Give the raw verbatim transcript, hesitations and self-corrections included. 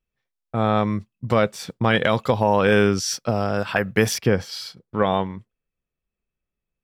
Um, but my alcohol is uh hibiscus rum.